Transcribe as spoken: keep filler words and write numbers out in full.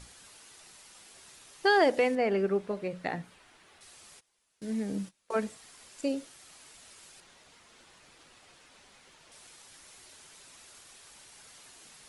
Todo depende del grupo que estás. Ujú, Por, sí,